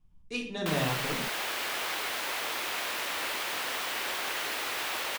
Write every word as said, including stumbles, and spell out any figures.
eating an apple.